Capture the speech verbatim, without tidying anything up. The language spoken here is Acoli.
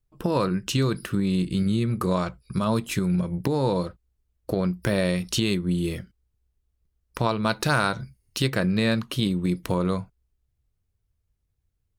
pol tye otwi i nyim got ma ocung mabor kun pe tye i wiye. Pol matar tye ka nen ki i wi polo.